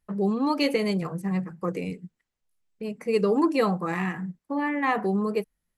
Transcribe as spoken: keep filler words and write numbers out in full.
몸무게 재는 영상을 봤거든. 근데 그게 너무 귀여운 거야. 코알라 몸무게